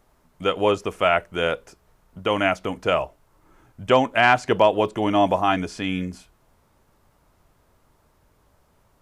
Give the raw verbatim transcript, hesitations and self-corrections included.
that was the fact that don't ask, don't tell. Don't ask about what's going on behind the scenes.